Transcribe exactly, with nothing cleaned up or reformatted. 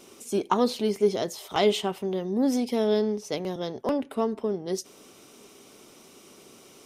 Sie ausschließlich als freischaffende Musikerin, Sängerin und Komponistin